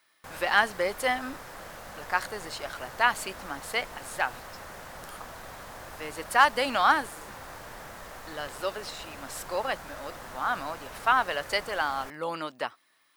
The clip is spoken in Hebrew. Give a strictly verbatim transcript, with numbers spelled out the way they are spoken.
ואז בעצם לקחת איזושהי החלטה, עשית מעשה, עזבת. וזה צעד די נועז, לעזוב איזושהי משכורת מאוד גבוהה, מאוד יפה, ולצאת אל הלא נודע.